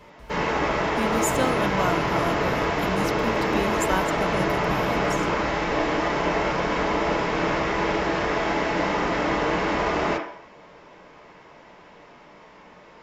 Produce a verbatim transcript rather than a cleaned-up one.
He was still unwell, however, and this proved to be his last public appearance.